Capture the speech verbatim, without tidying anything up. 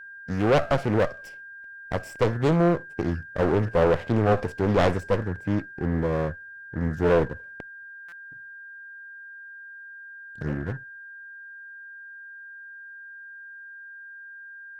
يوقف الوقت هتستخدمه في ايه او امتى؟ او احكي لي موقف تقول لي عايز استخدم فيه الزرار ده. ايوه